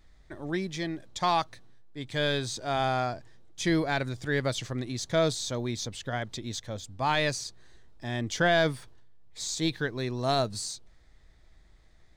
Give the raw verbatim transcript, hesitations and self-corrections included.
region talk because uh, two out of the three of us are from the East Coast, so we subscribe to East Coast bias. And Trev secretly loves